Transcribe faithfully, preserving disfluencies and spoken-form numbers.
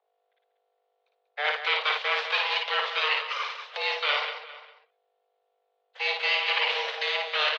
After the first week of the season, he gave his name back